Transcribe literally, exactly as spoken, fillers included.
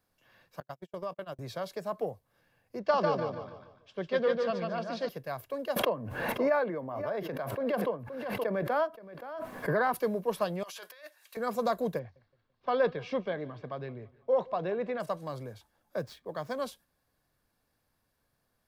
Θα καθίσω εδώ απέναντί σας και θα πω. Η τάδε ομάδα. Στο κέντρο της αμυνάς της έχετε αυτόν και αυτόν. Η άλλη ομάδα έχετε αυτόν και αυτόν. Και μετά γράφτε μου πώς θα νιώσετε την ώρα θα τα ακούτε. Θα λέτε, σούπερ είμαστε Παντελή. Όχι Παντελή, τι είναι αυτά που μας λες. Έτσι, ο καθένας